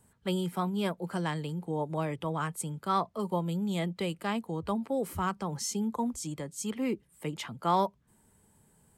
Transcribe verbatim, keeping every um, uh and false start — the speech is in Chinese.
另一方面，乌克兰邻国摩尔多瓦警告，俄国明年对该国东部发动新攻击的几率非常高。